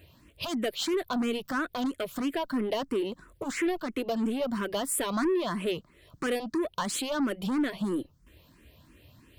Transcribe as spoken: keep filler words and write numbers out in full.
हे दक्षिण अमेरिका आणि आफ्रिका खंडातील उष्णकटिबंधीय भागात सामान्य आहे, परंतु आशियामध्ये नाही.